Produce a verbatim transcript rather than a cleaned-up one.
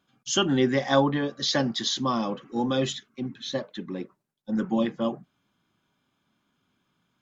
Suddenly the elder at the centre smiled, almost imperceptibly, and the boy felt